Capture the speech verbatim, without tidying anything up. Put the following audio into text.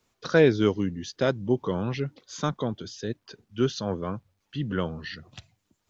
treize rue du Stade Bockange, cinquante-sept, deux cent vingt, Piblange